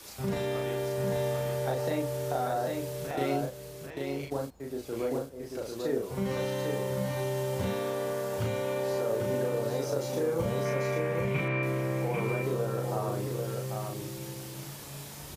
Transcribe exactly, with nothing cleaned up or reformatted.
I think, uh, I think Bing, Bing went through just a regular A sus two. So you go to an A sus two, A sus two, or a regular, uh, regular, um,